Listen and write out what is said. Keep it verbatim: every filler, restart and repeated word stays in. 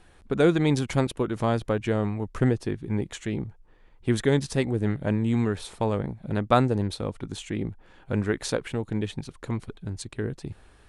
But though the means of transport devised by Joam were primitive in the extreme, he was going to take with him a numerous following and abandon himself to the stream under exceptional conditions of comfort and security.